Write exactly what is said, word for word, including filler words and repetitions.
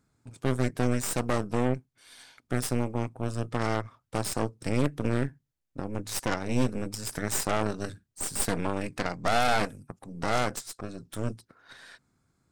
Aproveitando esse sabadão, pensando em alguma coisa para passar o tempo, né? Dar uma distraída, uma desestressada dessa semana aí, trabalho, faculdade, essas coisas tudo.